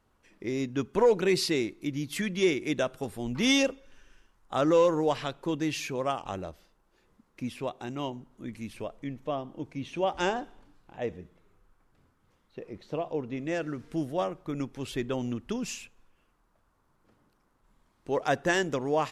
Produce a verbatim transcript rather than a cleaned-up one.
et de progresser et d'étudier et d'approfondir, alors Roi HaKodesh Shora Alav, qu'il soit un homme, ou qu'il soit une femme, ou qu'il soit un Eved. C'est extraordinaire le pouvoir que nous possédons nous tous pour atteindre Roi